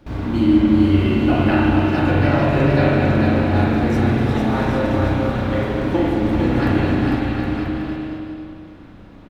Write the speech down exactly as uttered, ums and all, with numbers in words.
มีมีลำดับลำดับแต่ว่าเรื่องการลำดับลำดับไม่ใช่ชาวบ้านชาวบ้านไปควบคุมเรื่องการเงิน